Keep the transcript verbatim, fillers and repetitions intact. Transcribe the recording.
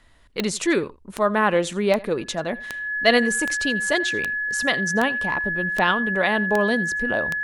It is true, for matters re-echo each other, that in the sixteenth century, Smeton's nightcap had been found under Anne Boleyn's pillow.